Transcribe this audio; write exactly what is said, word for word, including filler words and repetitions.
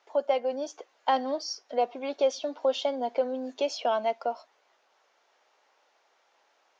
Protagoniste annonce la publication prochaine d'un communiqué sur un accord.